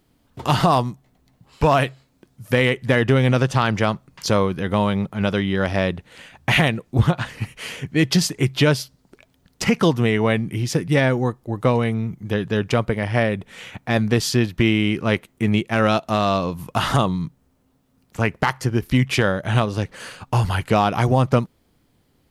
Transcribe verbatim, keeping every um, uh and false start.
Um, but they they're doing another time jump, so they're going another year ahead, and it just it just tickled me when he said, "Yeah, we're we're going, they're they're jumping ahead, and this is be like in the era of um, like Back to the Future," and I was like, "Oh my god, I want them."